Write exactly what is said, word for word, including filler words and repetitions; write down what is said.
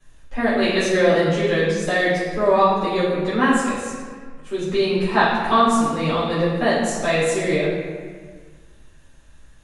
Apparently, Israel and Judah desired to throw off the yoke of Damascus, which was being kept constantly on the defense by Assyria.